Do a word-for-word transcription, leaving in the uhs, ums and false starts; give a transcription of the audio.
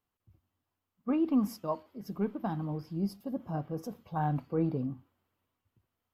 Breeding stock is a group of animals used for the purpose of planned breeding.